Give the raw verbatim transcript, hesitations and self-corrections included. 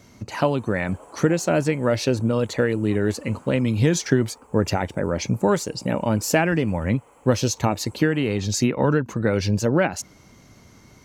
a telegram criticizing Russia's military leaders and claiming his troops were attacked by Russian forces. Now, on Saturday morning, Russia's top security agency ordered Prigozhin's arrest.